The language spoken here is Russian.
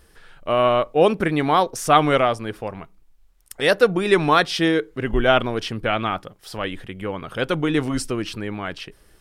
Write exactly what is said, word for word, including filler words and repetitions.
э, он принимал самые разные формы. Это были матчи регулярного чемпионата в своих регионах. Это были выставочные матчи.